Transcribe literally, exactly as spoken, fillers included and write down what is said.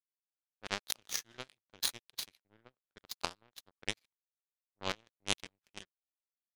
Bereits als Schüler interessierte sich Müller für das damals noch recht neue Medium Film.